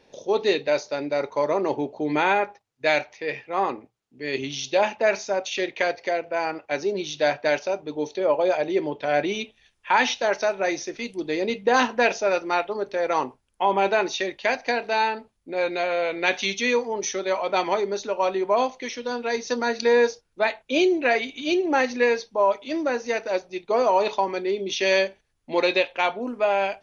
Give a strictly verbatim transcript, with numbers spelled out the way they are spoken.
خود دستاندرکاران و حکومت در تهران به هجده درصد شرکت کردن. از این هجده درصد به گفته آقای علی مطهری هشت درصد رئیس سفید بوده، یعنی ده درصد از مردم تهران آمدن شرکت کردن. نتیجه اون شده آدم‌های مثل قالیباف که شدن رئیس مجلس و این رئی... این مجلس با این وضعیت از دیدگاه آقای خامنه‌ای میشه مورد قبول و